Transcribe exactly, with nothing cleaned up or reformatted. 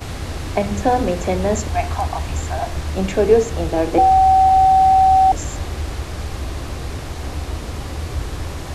Enter Maintenance Record Officer, introduced in the